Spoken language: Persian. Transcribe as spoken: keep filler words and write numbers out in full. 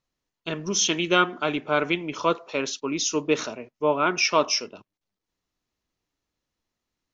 امروز شنیدم علی پروین میخواد پرسپولیس رو بخره. واقعا شاد شدم.